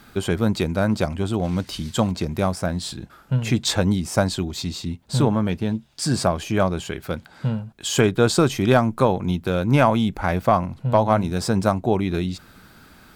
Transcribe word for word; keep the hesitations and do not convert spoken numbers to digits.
水分简单讲就是我们体重减掉三十、嗯、去乘以三十五 C C、嗯、是我们每天至少需要的水分、嗯、水的摄取量够，你的尿液排放包括你的肾脏过滤的一